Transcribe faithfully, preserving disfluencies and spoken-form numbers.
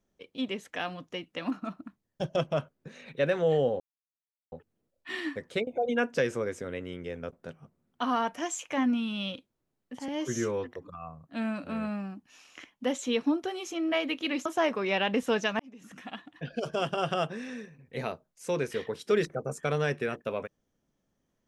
えいいですか、持って行っても。いや、でも、喧嘩になっちゃいそうですよね、人間だったら。ああ、確かに。確食料とか。うんうん。うん。だし、本当に信頼できる人最後やられそうじゃないですか。いや、そうですよ。こう、一人しか助からないってなった場面。